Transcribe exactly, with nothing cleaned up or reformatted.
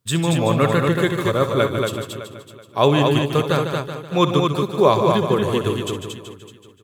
ଯେ ମୋ ମନଟା ଟିକେ ଖରାପ ଲାଗୁଛି, ଆଉ ଏ ଗୀତଟା ମୋ ଦୁଃଖକୁ ଆହୁରି ବଢ଼େଇ ଦଉଛି।